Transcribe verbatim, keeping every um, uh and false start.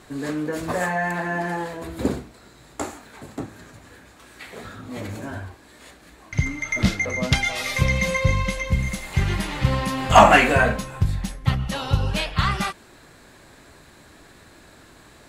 Dun, dun, dun. Ayan na. Oh my God!